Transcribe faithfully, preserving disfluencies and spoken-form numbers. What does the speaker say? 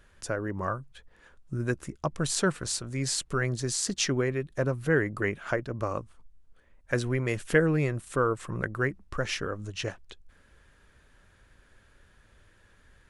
I remarked that the upper surface of these springs is situated at a very great height above, as we may fairly infer from the great pressure of the jet.